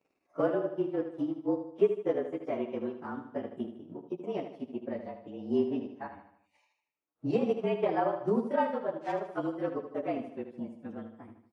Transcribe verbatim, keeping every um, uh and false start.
कौरव की जो थी वो किस तरह से चैरिटेबल काम करती थी, वो कितनी अच्छी थी प्रजा के लिए, ये भी लिखा है। ये लिखने के अलावा दूसरा जो बनता है वो समुद्रगुप्त का इंस्क्रिप्शन इसमें बनता है।